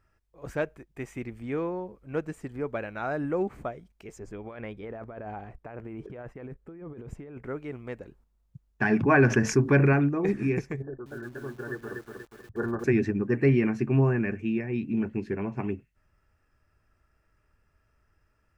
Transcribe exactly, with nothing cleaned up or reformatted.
O sea, te, te sirvió, no te sirvió para nada el lo-fi, que se supone que era para estar dirigido hacia el estudio, pero sí el rock y el metal. Tal cual, o sea, es súper random y es como que totalmente contrario, pero, pero no sé, yo siento que te llena así como de energía y, y me funciona más a mí.